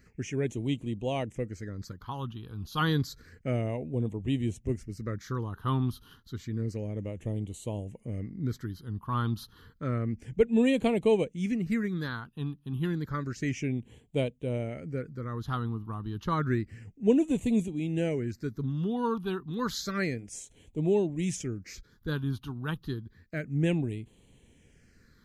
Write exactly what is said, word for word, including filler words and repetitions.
where she writes a weekly blog focusing on psychology and science. Uh, one of her previous books was about Sherlock Holmes, so she knows a lot about trying to solve um, mysteries and crimes. Um, but Maria Konnikova, even hearing that and, and hearing the conversation that, uh, that that I was having with Rabia Chaudhry, one of the things that we know is that the more there, more science, the more research that is directed at memory,